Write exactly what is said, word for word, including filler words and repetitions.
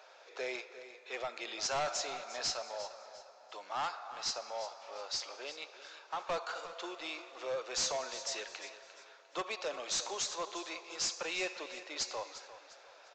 tej evangelizaciji, ne samo doma, ne samo v Sloveniji, ampak tudi v vesoljni cerkvi. Dobiti eno izkustvo tudi in sprejeti tudi tisto